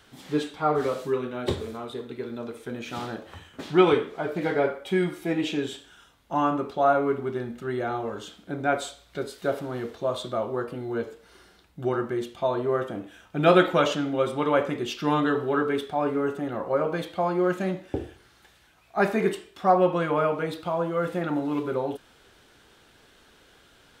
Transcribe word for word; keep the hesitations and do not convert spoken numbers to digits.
This powdered up really nicely, and I was able to get another finish on it. Really, I think I got two finishes on the plywood within three hours, and that's that's definitely a plus about working with water-based polyurethane. Another question was, what do I think is stronger, water-based polyurethane or oil-based polyurethane? I think it's probably oil-based polyurethane. I'm a little bit old.